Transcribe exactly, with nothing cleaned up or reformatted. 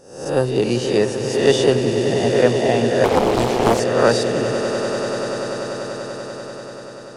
So delicious, especially when I came and it was crusty.